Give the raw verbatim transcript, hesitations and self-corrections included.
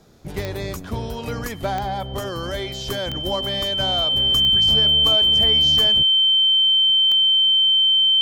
Getting cooler, evaporation, warming up, precipitation.